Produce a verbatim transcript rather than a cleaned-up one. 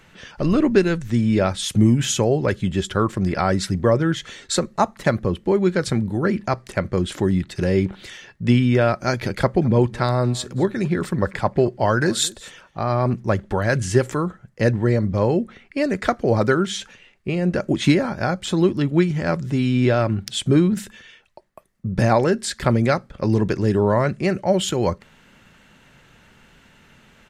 A little bit of the uh, smooth soul, like you just heard from the Isley Brothers. Some up-tempos. Boy, we've got some great up-tempos for you today. The uh, a, a couple Motons. We're going to hear from a couple artists um, like Brad Ziffer, Ed Rambeau, and a couple others. And uh, yeah, absolutely. We have the um, smooth ballads coming up a little bit later on, and also a